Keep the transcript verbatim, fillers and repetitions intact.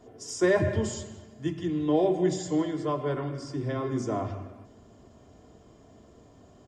certos de que novos sonhos haverão de se realizar.